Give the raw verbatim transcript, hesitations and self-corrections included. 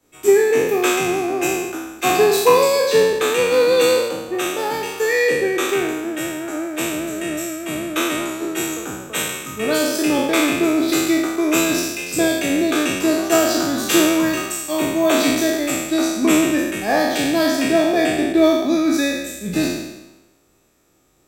Action nicely, don't make the dog lose it. You just